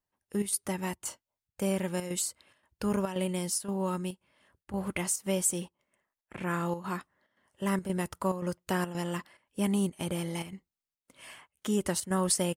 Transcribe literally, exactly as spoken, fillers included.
ystävät, terveys, turvallinen Suomi, puhdas vesi, rauha, lämpimät koulut talvella ja niin edelleen. Kiitos nousee